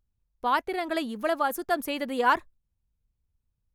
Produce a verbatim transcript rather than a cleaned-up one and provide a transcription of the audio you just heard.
பாத்திரங்களை இவ்வளவு அசுத்தம் செய்தது யார்?